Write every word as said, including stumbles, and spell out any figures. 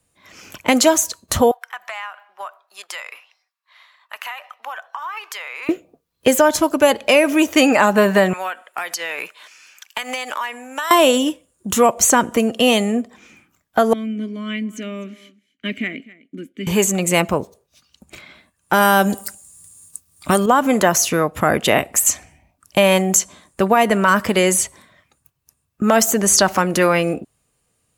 and just talk about what you do. Okay, what I do is I talk about everything other than what I do. And then I may drop something in along the lines of, okay, here's an example. Um, I love industrial projects, and the way the market is, most of the stuff I'm doing